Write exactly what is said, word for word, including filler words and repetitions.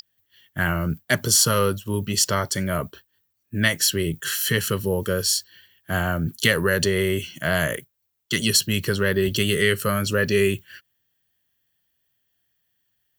Um, episodes will be starting up next week, fifth of August. Um, get ready, uh, get your speakers ready, get your earphones ready.